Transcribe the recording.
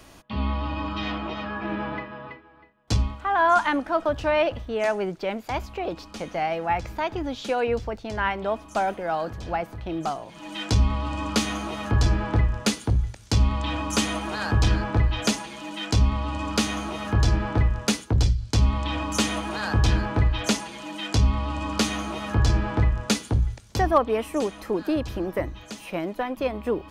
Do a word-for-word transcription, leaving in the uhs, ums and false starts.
Hello, I'm Coco Trey here with James Estridge. Today we're excited to show you forty-nine Northburg Road, West Kimball.这座别墅土地平整，全砖建筑，